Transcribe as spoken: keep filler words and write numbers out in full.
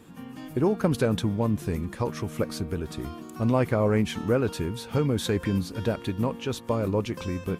It all comes down to one thing: cultural flexibility. Unlike our ancient relatives, Homo sapiens adapted not just biologically but